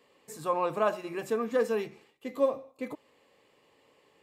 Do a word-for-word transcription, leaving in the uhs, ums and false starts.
Queste sono le frasi di Graziano Cesari che, che